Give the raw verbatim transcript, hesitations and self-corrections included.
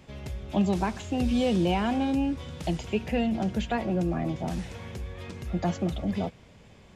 Und so wachsen wir, lernen, entwickeln und gestalten gemeinsam. Und das macht unglaublich.